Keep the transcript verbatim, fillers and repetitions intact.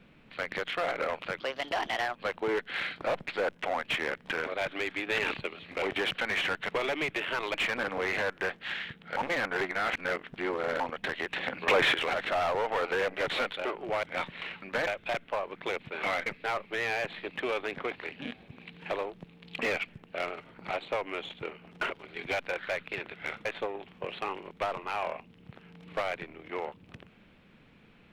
think that's right. I don't think we've been doing it. I don't think we're up to that point yet. Uh, well, that may be the answer, Mister Bell. We just finished our well, let me handle it, and we had uh, on the end, you know, never do uh, on a ticket in right. places like Iowa where they haven't got sense to. What? Yeah. That, that part of a cliff, then. All right. Now, may I ask you two other things quickly? Hello. Yes. Uh, I saw Mister when you got that back in. I saw for some about an hour Friday, New York.